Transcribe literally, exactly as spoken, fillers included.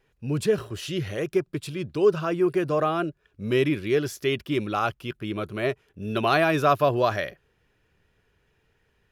مجھے خوشی ہے کہ پچھلی دو دہائیوں کے دوران میری ریئل اسٹیٹ کی املاک کی قیمت میں نمایاں اضافہ ہوا ہے۔